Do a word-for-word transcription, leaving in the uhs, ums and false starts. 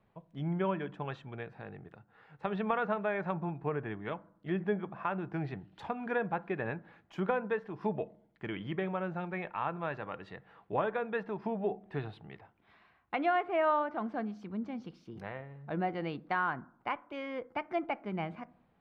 익명을 요청하신 분의 사연입니다. 삼십만 원 상당의 상품 보내드리고요. 일 등급 한우 등심 천 그램 받게 되는 주간 베스트 후보, 그리고 이백만 원 상당의 안마의자 받으실 월간 베스트 후보 되셨습니다. 안녕하세요. 정선희 씨, 문천식 씨. 네. 얼마 전에 있던 따뜻, 따끈따끈한 사,